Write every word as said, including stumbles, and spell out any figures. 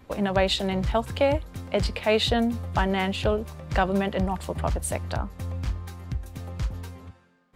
innovation in healthcare, education, financial, government and not-for-profit sector.